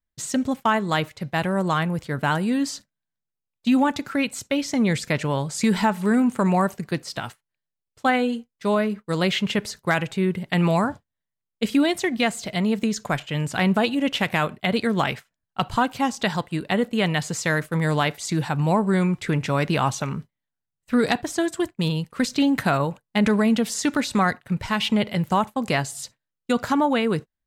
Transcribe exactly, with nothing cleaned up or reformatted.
simplify life to better align with your values? Do you want to create space in your schedule so you have room for more of the good stuff? Play, joy, relationships, gratitude, and more? If you answered yes to any of these questions, I invite you to check out Edit Your Life, a podcast to help you edit the unnecessary from your life so you have more room to enjoy the awesome. Through episodes with me, Christine Koh, and a range of super smart, compassionate, and thoughtful guests, you'll come away with